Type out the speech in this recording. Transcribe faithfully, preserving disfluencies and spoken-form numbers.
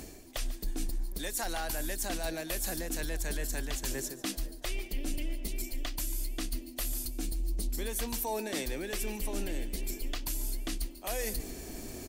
Let's alana, let's alana, let's let's let's let's let's let's. Mele simfonele, mele simfonele. Ay.